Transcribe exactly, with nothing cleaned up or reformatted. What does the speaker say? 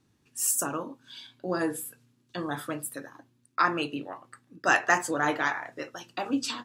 subtle was in reference to that. I may be wrong, but that's what I got out of it. Like, every chapter